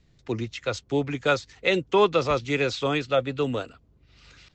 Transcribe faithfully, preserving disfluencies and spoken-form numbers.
políticas públicas em todas as direções da vida humana.